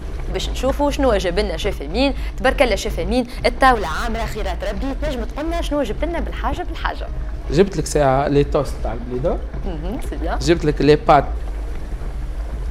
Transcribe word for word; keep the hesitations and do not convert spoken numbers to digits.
باش نشوفوا شنو جاب لنا شيف امين. تبارك الله شيف امين، الطاوله عامره خيرات ربي. تنجم تقول لنا شنو جبت لنا بالحاجه بالحاجه؟ جبت لك ساعه لي توست تاع البليده. اها سي بيان. جبت لك لي بات